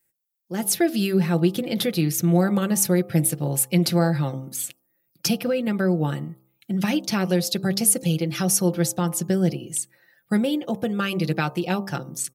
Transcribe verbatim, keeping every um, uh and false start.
Let's review how we can introduce more Montessori principles into our homes. Takeaway number one, invite toddlers to participate in household responsibilities. Remain open-minded about the outcomes.